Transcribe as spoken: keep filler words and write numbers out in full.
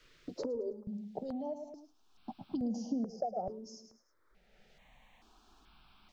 Tywyn, Gwynedd, E T Evans.